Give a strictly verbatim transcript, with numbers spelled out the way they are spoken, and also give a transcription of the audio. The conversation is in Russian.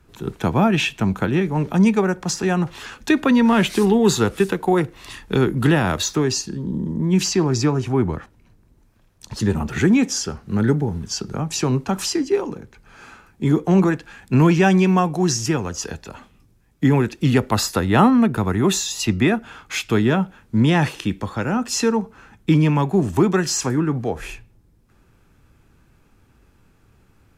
товарищи, там, коллеги, он, они говорят постоянно, ты понимаешь, ты лузер, ты такой э, глявс, то есть не в силах сделать выбор. Тебе надо жениться на любовнице, да, все, ну так все делают. И он говорит, но я не могу сделать это. И он говорит, и я постоянно говорю себе, что я мягкий по характеру и не могу выбрать свою любовь.